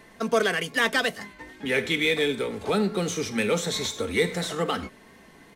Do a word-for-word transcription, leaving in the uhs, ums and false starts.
Por la nariz, la cabeza. Y aquí viene el Don Juan con sus melosas historietas románticas.